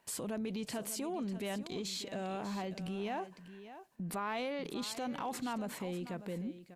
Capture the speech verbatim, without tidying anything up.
oder Meditation, während ich äh, halt gehe, weil ich dann aufnahmefähiger bin.